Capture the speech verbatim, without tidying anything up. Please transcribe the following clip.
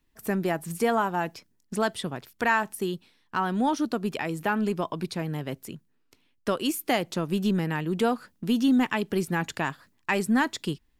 Chcem viac vzdelávať, zlepšovať v práci, ale môžu to byť aj zdanlivo obyčajné veci. To isté, čo vidíme na ľuďoch, vidíme aj pri značkách. Aj značky,